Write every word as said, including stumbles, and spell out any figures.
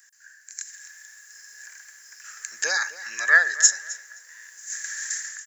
Да, нравится.